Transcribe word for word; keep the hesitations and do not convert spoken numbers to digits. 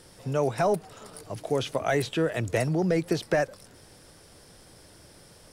No help, of course, for Eyster, and Ben will make this bet